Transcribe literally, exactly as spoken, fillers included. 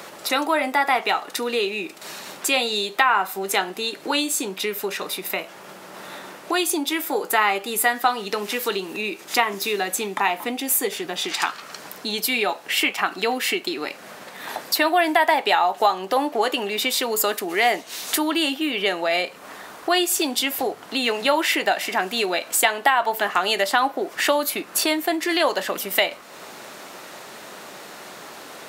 全国人大代表朱烈玉建议大幅降低微信支付手续费。微信支付在第三方移动支付领域占据了近百分之四十的市场，已具有市场优势地位。全国人大代表、广东国鼎律师事务所主任朱烈玉认为，微信支付利用优势的市场地位，向大部分行业的商户收取千分之六的手续费。